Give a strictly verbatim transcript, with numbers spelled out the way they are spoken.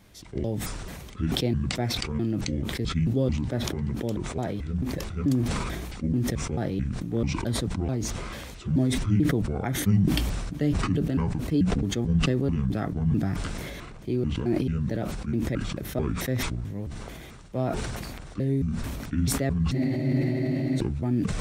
of getting the best on the board, because he was the best on the board to play. To play was a surprise to most people, but I think they could have been other people. Jonte Williams at one back. He was he ended up being picked at fifth overall, but who stepped in to run